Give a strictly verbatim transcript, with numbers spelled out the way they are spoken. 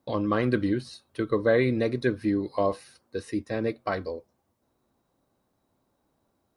on Mind Abuse took a very negative view of the Satanic Bible.